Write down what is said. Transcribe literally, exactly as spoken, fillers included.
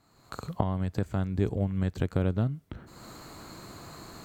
Ahmet Efendi on metrekareden